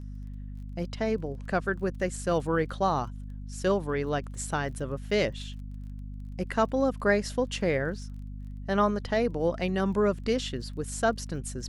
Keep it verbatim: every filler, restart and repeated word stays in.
A table covered with a silvery cloth, silvery like the sides of a fish. A couple of graceful chairs, and on the table a number of dishes with substances